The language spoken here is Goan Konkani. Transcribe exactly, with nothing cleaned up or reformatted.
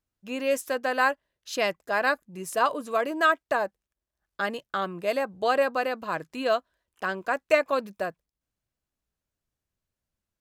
गिरेस्त दलाल शेतकारांक दिसाउजवाडीं नाडटात, आनी आमगेले बरे बरे भारतीय तांकां तेंको दितात.